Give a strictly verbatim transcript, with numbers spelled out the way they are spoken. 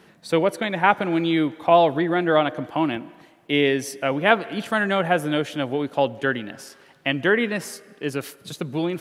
So what's going to happen when you call re-render on a component is uh, we have each render node has the notion of what we call dirtiness. And dirtiness is a, just a Boolean